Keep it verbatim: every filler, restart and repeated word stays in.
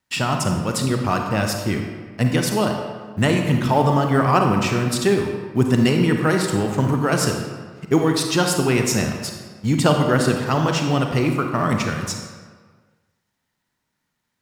shots on what's in your podcast queue. And guess what? Now you can call them on your auto insurance too, with the Name Your Price tool from Progressive. It works just the way it sounds. You tell Progressive how much you want to pay for car insurance,